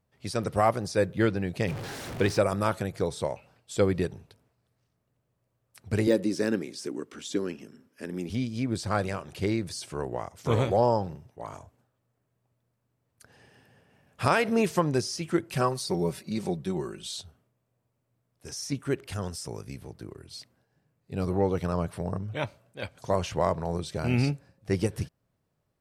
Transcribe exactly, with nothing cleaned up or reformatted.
He sent the prophet and said, you're the new king. But he said, I'm not going to kill Saul. So he didn't. But he had these enemies that were pursuing him. And I mean, he he was hiding out in caves for a while, for uh-huh. a long while. Hide me from the secret counsel of evildoers. The secret counsel of evildoers. You know, the World Economic Forum? Yeah, yeah. Klaus Schwab and all those guys. Mm-hmm. They get the